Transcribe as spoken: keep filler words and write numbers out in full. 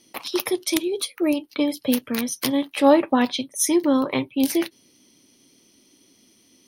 He continued to read newspapers and enjoyed watching sumo and music.